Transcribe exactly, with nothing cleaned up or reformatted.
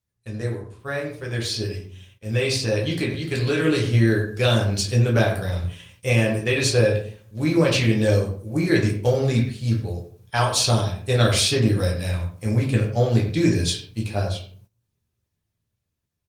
and they were praying for their city. And they said, you could you could literally hear guns in the background. And they just said, we want you to know we are the only people outside in our city right now. And we can only do this because